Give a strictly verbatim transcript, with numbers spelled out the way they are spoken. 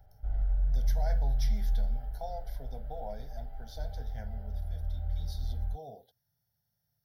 The tribal chieftain called for the boy and presented him with fifty pieces of gold.